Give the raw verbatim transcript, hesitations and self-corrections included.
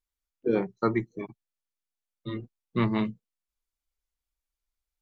Evet, tabii ki. Hı hı. Hı.